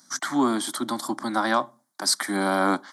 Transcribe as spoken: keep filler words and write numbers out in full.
Surtout, euh, ce truc d'entrepreneuriat, parce que euh,